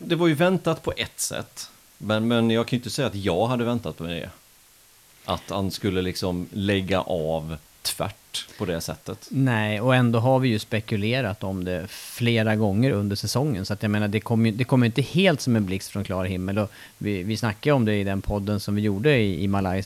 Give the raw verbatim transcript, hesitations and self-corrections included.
det var ju väntat på ett sätt. Men, men jag kan ju inte säga att jag hade väntat på det. Att han skulle liksom lägga av tvärt på det sättet. Nej, och ändå har vi ju spekulerat om det flera gånger under säsongen. Så att jag menar, det kommer det kommer inte helt som en blixt från klar himmel. Och vi, vi snackade om det i den podden som vi gjorde i, i Malaysia